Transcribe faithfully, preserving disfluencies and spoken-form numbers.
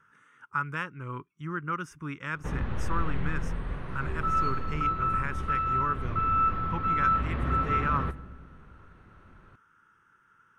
On that note, you were noticeably absent and sorely missed on episode eight of Hashtag Yorville. Hope you got paid for the day off.